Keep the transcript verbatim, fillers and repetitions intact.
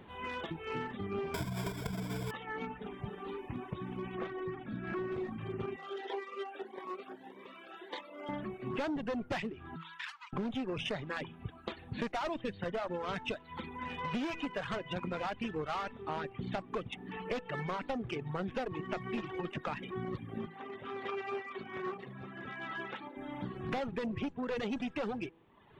चंद दिन पहले गूंजी वो शहनाई, सितारों से सजा वो आंचल, दिए की तरह जगमगाती वो रात। आज सब कुछ एक मातम के मंजर में तब्दील हो चुका है। दस दिन भी पूरे नहीं बीते होंगे